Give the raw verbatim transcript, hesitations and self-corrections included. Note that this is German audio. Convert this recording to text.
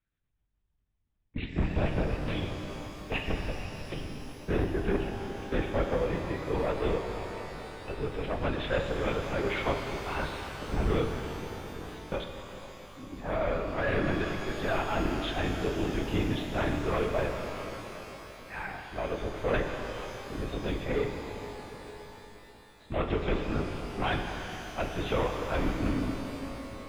Ich weiß aber nicht, Nico, also, also das hat meine Schwester gerade total geschockt. Was? Also, das, ja, weil man das ja anscheinend so unhygienisch sein soll, weil, ja, lauter so korrekt. Und ich so denke, hey, it's not your business. Nein, hat sich auch ein